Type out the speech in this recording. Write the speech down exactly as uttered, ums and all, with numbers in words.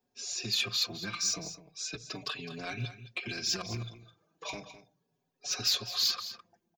C'est sur son versant septentrional que la Zorn prend sa source.